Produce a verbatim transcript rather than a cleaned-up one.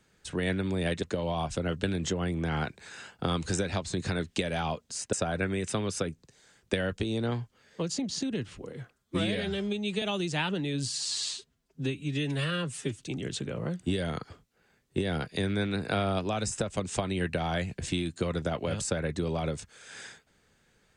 randomly I just go off, and I've been enjoying that um, because that helps me kind of get out the side of me. It's almost like therapy, you know? Well, it seems suited for you, right? Yeah. And I mean, you get all these avenues that you didn't have fifteen years ago, right? Yeah. Yeah. And then uh, a lot of stuff on Funny or Die. If you go to that website, yeah. I do a lot of